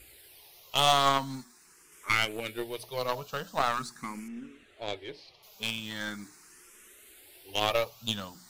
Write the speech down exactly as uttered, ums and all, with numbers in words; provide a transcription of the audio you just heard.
Um, I wonder what's going on with Trey Flowers come August, and a lot of, you know,